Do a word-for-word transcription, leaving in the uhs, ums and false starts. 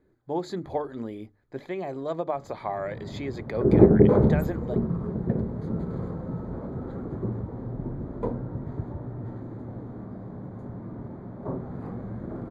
Most importantly, the thing I love about Sahara is she is a go-getter and doesn't like...